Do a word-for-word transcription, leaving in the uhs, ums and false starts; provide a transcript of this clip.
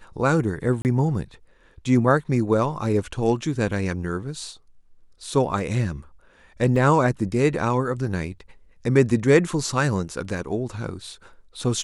louder every moment. Do you mark me well? I have told you that I am nervous. So I am. And now at the dead hour of the night, amid the dreadful silence of that old house, so